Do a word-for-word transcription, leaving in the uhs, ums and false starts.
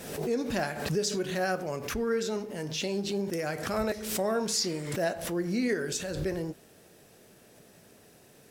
impact this would have on tourism and changing the iconic farm scene that for years has been in